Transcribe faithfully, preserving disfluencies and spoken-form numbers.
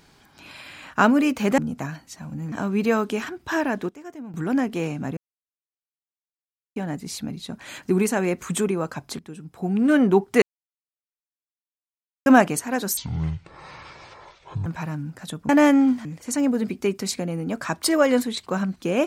아무리 대단합니다. 자, 오늘 위력의 한파라도 때가 되면 물러나게 마련. 뛰어나듯이 말이죠. 우리 사회의 부조리와 갑질도 좀 볶는 녹듯 깔끔하게 사라졌습니다. 바람 가져보고 편한 세상의 모든 빅데이터 시간에는요. 갑질 관련 소식과 함께